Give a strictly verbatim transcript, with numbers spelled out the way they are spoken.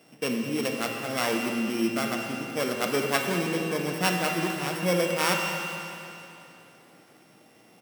เต็มที่เลยครับทางเรายินดีต้อนรับทุกคนเลยครับโดยเฉพาะช่วงนี้เป็นโปรโมชั่นครับลูกค้าเชิญเลยครับ